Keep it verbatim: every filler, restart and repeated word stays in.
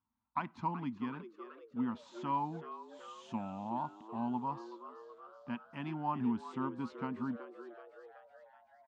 I totally get it. We are so soft, all of us, that anyone who has served this country